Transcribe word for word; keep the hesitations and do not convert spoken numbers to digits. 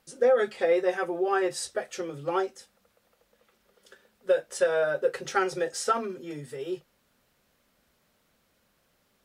They're okay. They have a wide spectrum of light that uh, that can transmit some U V.